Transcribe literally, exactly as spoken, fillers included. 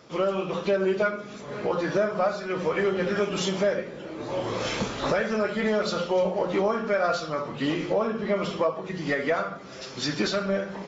Το πρόεδρο του χτέλ ήταν ότι δεν βάζει λεωφορείο γιατί δεν του συμφέρει. Θα ήθελα, κύριε, να σας πω ότι όλοι περάσαμε από εκεί, όλοι πήγαμε στον παππού και τη γιαγιά, ζητήσαμε